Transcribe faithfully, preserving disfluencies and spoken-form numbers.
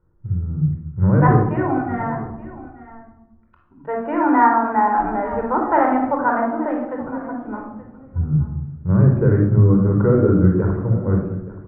Mmh. Ouais, parce que on a, parce que on a, on a, on a, je pense, pas la même programmation sur l'expression des sentiments. Mmh. Ouais, et puis avec nos, nos codes de garçons aussi.